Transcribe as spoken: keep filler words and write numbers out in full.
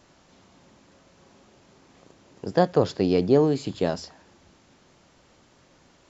за то что я делаю сейчас